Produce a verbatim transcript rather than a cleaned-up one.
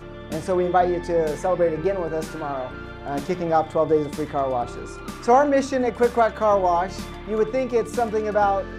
And so we invite you to celebrate again with us tomorrow, uh, kicking off twelve days of free car washes. So our mission at Quick Quack Car Wash, you would think it's something about